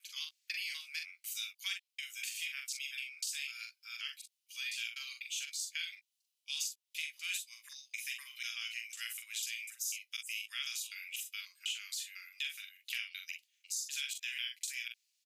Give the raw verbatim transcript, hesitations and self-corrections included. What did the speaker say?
Any elements quite new that if you have to mean say uh, act play developing ships home. Whilst people first were probably think probably a hacking draft which they receive but the rather strange spell shows who definitely count at the essentially actually